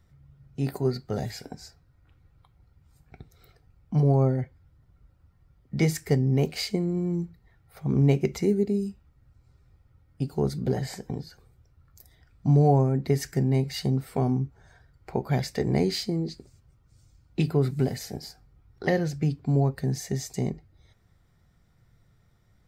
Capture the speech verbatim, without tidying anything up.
equals blessings. More disconnection from negativity equals blessings. More disconnection from procrastination equals blessings. Let us be more consistent